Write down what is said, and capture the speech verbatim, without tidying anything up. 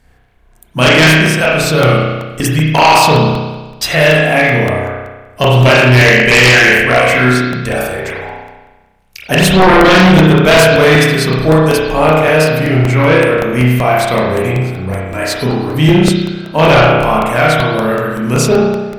My guest this episode is the awesome Ted Aguilar of legendary Bay Area Thrashers Death Angel. I just want to remind you that the best ways to support this podcast if you enjoy it are to leave five-star ratings and write nice little reviews on Apple Podcasts or wherever you listen.